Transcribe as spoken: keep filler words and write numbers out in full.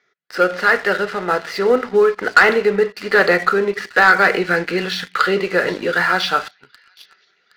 Zur Zeit der Reformation holten einige Mitglieder der Königsberger evangelische Prediger in ihre Herrschaften.